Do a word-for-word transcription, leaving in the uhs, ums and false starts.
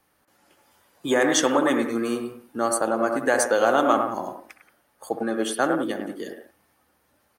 یعنی شما نمیدونی؟ ناسلامتی دست به قلمم ها. خب نوشتن رو میگم دیگه.